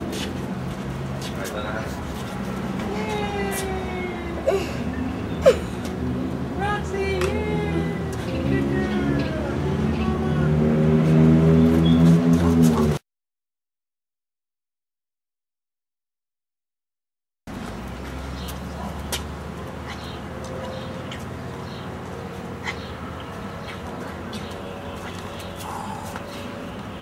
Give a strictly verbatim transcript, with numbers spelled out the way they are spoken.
Ito na. Roxy!